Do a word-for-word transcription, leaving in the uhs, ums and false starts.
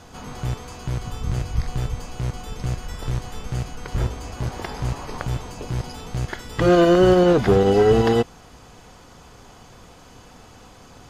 뽀뽀.